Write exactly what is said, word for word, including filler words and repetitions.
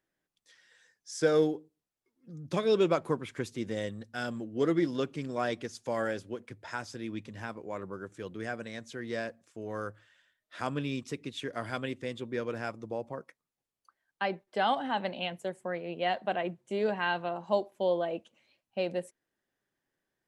So talk a little bit about Corpus Christi then. Um, what are we looking like as far as what capacity we can have at Whataburger Field? Do we have an answer yet for how many tickets you're, or how many fans you'll be able to have at the ballpark? I don't have an answer for you yet, but I do have a hopeful, like, hey, this